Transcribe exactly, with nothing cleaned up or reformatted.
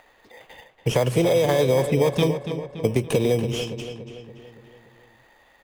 مش عارفين اي حاجة، هو في بطل ما بيتكلمش.